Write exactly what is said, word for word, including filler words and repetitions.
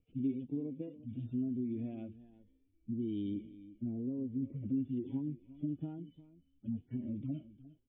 speeding up a little bit, because remember you have the uh, lower V P D to the end sometimes, and I currently don't.